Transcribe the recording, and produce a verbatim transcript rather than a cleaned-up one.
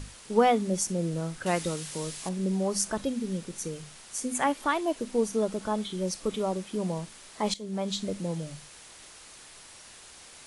"Well, Miss Milner," cried Dorriforth, as the most cutting thing he could say, "since I find my proposal of the country has put you out of humour, I shall mention it no more."